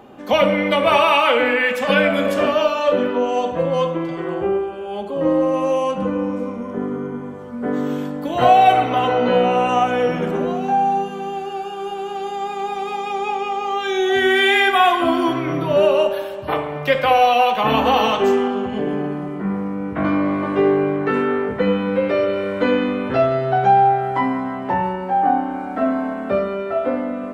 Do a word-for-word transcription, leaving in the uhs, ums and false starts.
건너갈 젊은 철로 꽃으로 거둔 꽃만 말고 이 마음도 함께 따가주